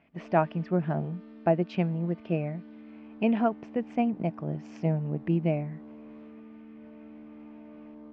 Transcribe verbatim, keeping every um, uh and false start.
The stockings were hung by the chimney with care, in hopes that Saint Nicholas soon would be there.